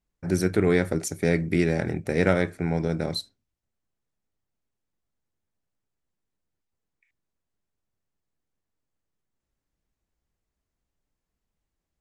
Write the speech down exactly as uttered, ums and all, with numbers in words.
حد ذاته رؤية فلسفية كبيرة. يعني انت ايه رأيك في الموضوع ده اصلا؟